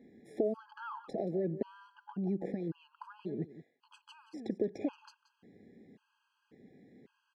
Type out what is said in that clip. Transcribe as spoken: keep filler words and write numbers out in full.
falling out over a ban on Ukrainian grain, to protect